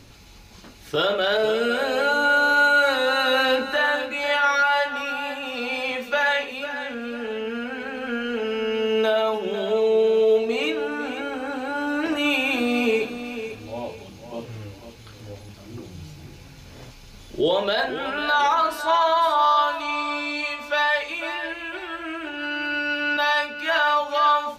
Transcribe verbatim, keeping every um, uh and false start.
ومن عصاني